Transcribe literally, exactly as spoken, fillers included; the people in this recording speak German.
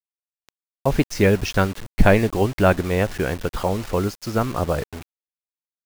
Offiziell bestand keine Grundlage mehr für ein vertrauensvolles Zusammenarbeiten.